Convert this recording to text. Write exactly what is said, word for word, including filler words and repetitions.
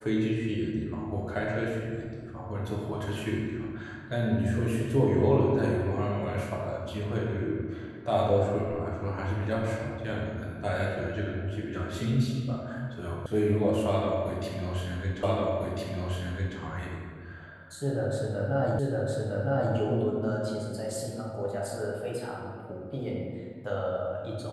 飞机去一个地方，或开车去一个地方，或者坐火车去一个地方。但你说去坐游轮，在游轮上玩耍的机会，对于大多数人来说还是比较少见的，可能大家觉得这个东西比较新奇吧，所以所以如果刷到会停留时间更刷到会停留时间更长一点。是的，是的，那是的，是的，那游轮呢，其实在西方国家是非常普遍的一种。